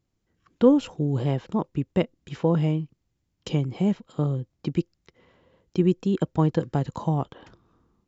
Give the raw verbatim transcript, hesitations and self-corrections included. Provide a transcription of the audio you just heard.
Those who have not prepared beforehand can have a deputy appointed by the court